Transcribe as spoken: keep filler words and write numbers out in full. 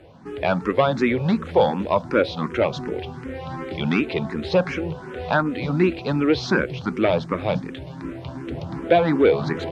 and provides a unique form of personal transport, unique in conception and unique in the research that lies behind it. Barry Wills explains